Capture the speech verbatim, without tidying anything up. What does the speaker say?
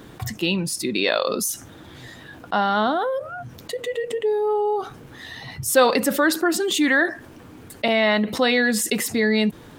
game studios. Um, so it's a first-person shooter, and players experience